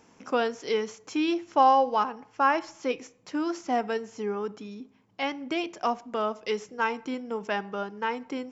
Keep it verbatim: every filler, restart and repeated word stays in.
sequence is T four one five six two seven zero D and date of birth is nineteen November nineteen